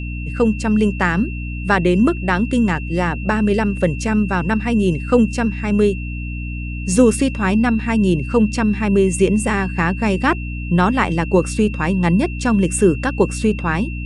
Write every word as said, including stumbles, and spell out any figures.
nghìn không trăm lẻ tám và đến mức đáng kinh ngạc là ba mươi lăm phần trăm vào năm hai nghìn không trăm hai mươi. Dù suy thoái năm hai nghìn không trăm hai mươi diễn ra khá gay gắt, nó lại là cuộc suy thoái ngắn nhất trong lịch sử các cuộc suy thoái.